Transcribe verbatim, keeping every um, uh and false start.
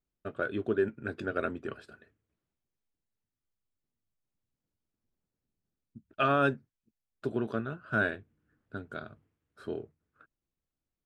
なんか横で泣きながら見てましたね。ああ、ところかなはい。なんか、そう。